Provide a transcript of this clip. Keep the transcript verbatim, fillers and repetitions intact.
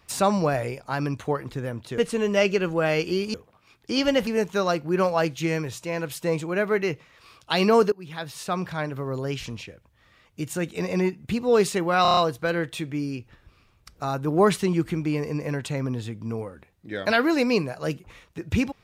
some way I'm important to them too. If it's in a negative way, even if even if they're like, we don't like Jim, his stand-up stinks, or whatever it is, I know that we have some kind of a relationship. It's like, and, and it, people always say, well, it's better to be, uh, the worst thing you can be in, in entertainment is ignored. Yeah. And I really mean that. Like, the people